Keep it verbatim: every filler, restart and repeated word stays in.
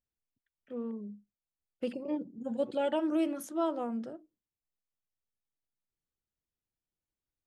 Oo. Peki bu robotlardan buraya nasıl bağlandı?